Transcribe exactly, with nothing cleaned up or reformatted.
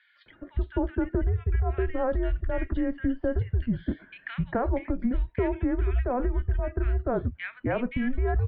చేశారు. ఇంకా ఒక గ్లింప్స్ ఆఫ్ కేవలం టాలీవుడ్ మాత్రమే కాదు, యావత్ ఇండియాను